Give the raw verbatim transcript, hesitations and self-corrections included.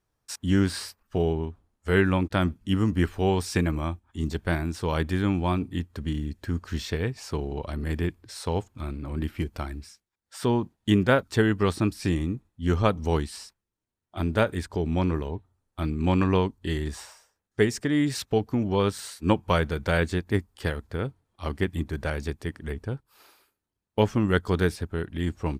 used for very long time, even before cinema in Japan. So I didn't want it to be too cliche. So I made it soft and only a few times. So in that cherry blossom scene, you heard voice, and that is called monologue. And monologue is basically spoken words not by the diegetic character. I'll get into diegetic later. Often recorded separately from